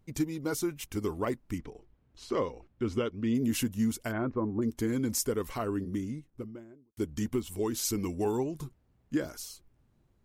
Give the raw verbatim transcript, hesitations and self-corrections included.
to me message to the right people. So, does that mean you should use ads on LinkedIn instead of hiring me, the man with the deepest voice in the world? Yes.